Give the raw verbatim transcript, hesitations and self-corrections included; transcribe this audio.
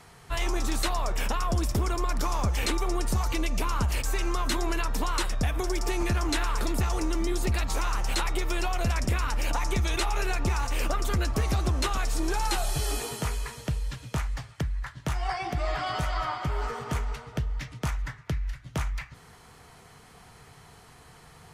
My image is hard, I always put on my guard. Even when talking to God, sit in my room and I plot. Everything that I'm not comes out in the music I tried. I give it all that I got, I give it all that I got. I'm trying to think of the blocks, no.